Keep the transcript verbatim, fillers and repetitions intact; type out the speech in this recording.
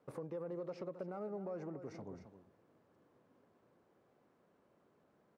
ফোনটি আপনার নিকটস্থ আপনার নাম এবং বয়স বলে প্রশ্ন করুন।